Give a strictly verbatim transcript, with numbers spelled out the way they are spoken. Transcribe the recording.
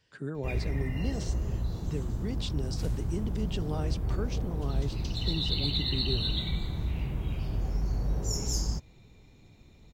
career-wise, and we miss the richness of the individualized, personalized things that we could be doing.